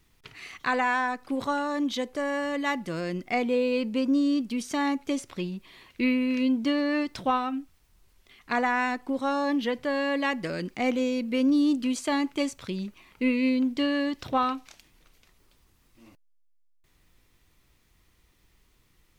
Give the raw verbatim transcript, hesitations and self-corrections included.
À la couronne, je te la donne, elle est bénie du Saint-Esprit. Une, deux, trois. À la couronne, je te la donne, elle est bénie du Saint-Esprit. Une, deux, trois.